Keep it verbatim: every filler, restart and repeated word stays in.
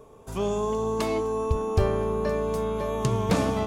Fool.